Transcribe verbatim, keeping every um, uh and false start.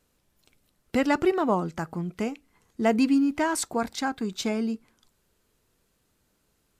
Per la prima volta con te la divinità ha squarciato i cieli